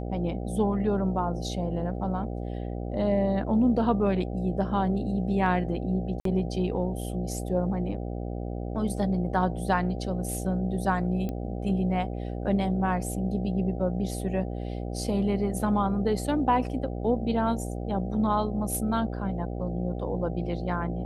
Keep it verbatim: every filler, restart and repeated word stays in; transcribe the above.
Hani zorluyorum bazı şeylere falan. Ee, onun daha böyle iyi, daha hani iyi bir yerde, iyi bir geleceği olsun istiyorum. Hani o yüzden hani daha düzenli çalışsın, düzenli diline önem versin gibi gibi böyle bir sürü şeyleri zamanında istiyorum. Belki de o biraz ya bunalmasından kaynaklanıyor da olabilir yani.